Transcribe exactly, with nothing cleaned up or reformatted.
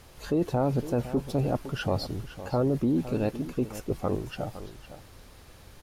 Creta wird sein Flugzeug abgeschossen, Carnaby gerät in Kriegsgefangenschaft.